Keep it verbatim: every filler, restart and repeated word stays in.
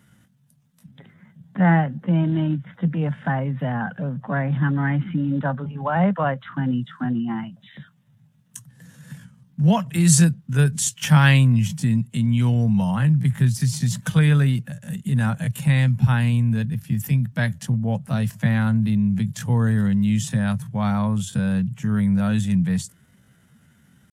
that there needs to be a phase out of greyhound racing in W A by twenty twenty-eight. What is it that's changed in, in your mind? Because this is clearly, uh, you know, a campaign that if you think back to what they found in Victoria and New South Wales uh, during those investigations,